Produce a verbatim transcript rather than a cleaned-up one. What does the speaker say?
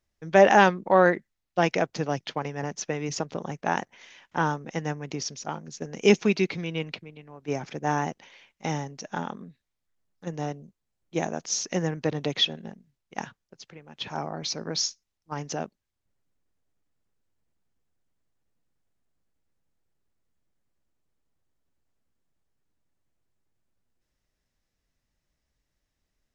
but um, or like up to like twenty minutes, maybe something like that. Um, and then we do some songs. And if we do communion, communion will be after that. And um, and then yeah, that's and then benediction, and yeah, that's pretty much how our service lines up.